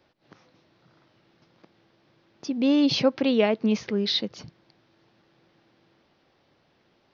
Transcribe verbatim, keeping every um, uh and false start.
тебе еще приятней слышать